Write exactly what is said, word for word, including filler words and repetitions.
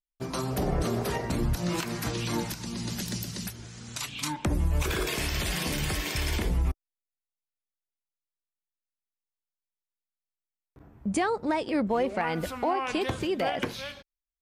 Don't let your boyfriend or kids see this.